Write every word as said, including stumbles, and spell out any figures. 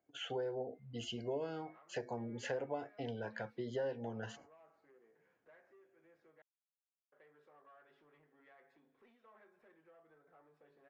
suevo visigodo se conserva en la capilla del monasterio. Favorite song or artist you want to hear me react to, please don't hesitate to drop it in the comment section.